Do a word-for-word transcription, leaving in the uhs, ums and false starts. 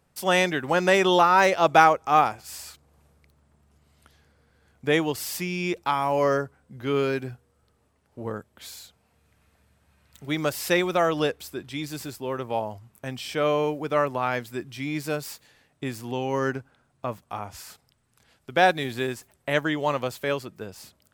slandered, when they lie about us, they will see our good works. We must say with our lips that Jesus is Lord of all, and show with our lives that Jesus is Lord of us. The bad news is every one of us fails at this.